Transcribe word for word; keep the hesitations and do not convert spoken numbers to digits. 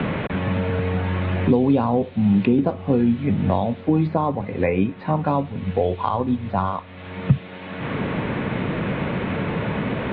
老友唔記得去元朗灰沙圍里參加緩步跑練習